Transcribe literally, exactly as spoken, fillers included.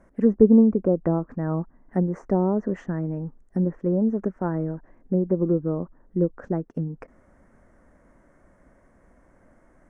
It was beginning to get dark now, and the stars were shining, and the flames of the fire made the river look like ink.